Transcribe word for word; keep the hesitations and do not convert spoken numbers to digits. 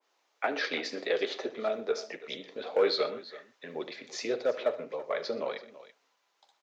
Anschließend errichtet man das Gebiet mit Häusern in modifizierter Plattenbauweise neu.